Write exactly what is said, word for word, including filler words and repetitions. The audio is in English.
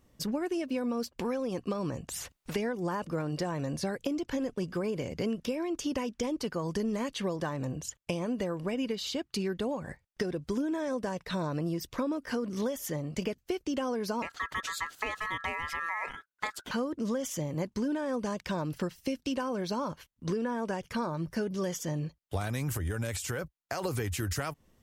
is worthy of your most brilliant moments. Their lab-grown diamonds are independently graded and guaranteed identical to natural diamonds, and they're ready to ship to your door. Go to Blue Nile dot com and use promo code LISTEN to get fifty dollars off. That's code LISTEN at Blue Nile dot com for fifty dollars off. Blue Nile dot com, code LISTEN. Planning for your next trip? Elevate your travel.